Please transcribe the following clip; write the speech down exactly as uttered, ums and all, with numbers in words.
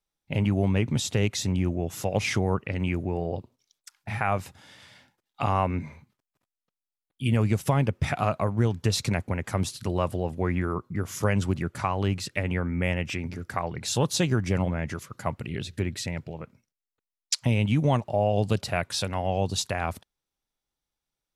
and you will make mistakes, and you will fall short, and you will have, um, you know, you'll find a, a real disconnect when it comes to the level of where you're you're friends with your colleagues and you're managing your colleagues. So let's say you're a general manager for a company. Here's a good example of it. And you want all the techs and all the staff